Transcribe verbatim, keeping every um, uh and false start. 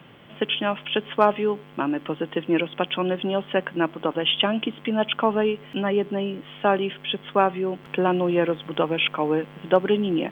stycznia w Przedsławiu. Mamy pozytywnie rozpatrzony wniosek na budowę ścianki spinaczkowej na jednej z sali w Przedsławiu. Planuję rozbudowę szkoły w Dobryninie.